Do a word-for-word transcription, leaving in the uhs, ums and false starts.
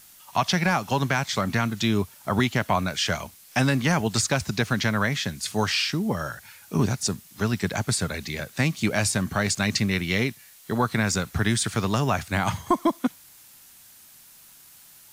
I'll check it out. Golden Bachelor. I'm down to do a recap on that show. And then, yeah, we'll discuss the different generations for sure. Ooh, that's a really good episode idea. Thank you, S M Price nineteen eighty-eight. You're working as a producer for The Low Life now.